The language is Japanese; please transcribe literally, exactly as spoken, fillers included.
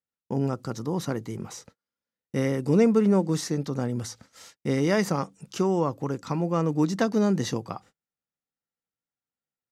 音楽活動をされています。えー、ごねんぶりのご出演となります。えー、八重さん、今日はこれ鴨川のご自宅なんでしょうか？